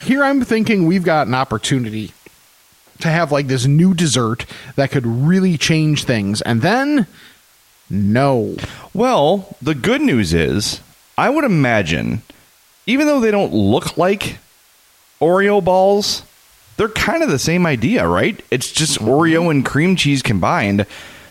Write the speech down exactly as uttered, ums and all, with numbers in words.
here I'm thinking we've got an opportunity to have like this new dessert that could really change things. And then, no. Well, the good news is, I would imagine, even though they don't look like Oreo balls, they're kind of the same idea, right? It's just Oreo and cream cheese combined.